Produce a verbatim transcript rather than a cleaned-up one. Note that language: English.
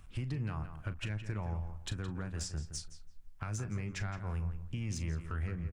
He did not object at all to their reticence, as it made traveling easier for him.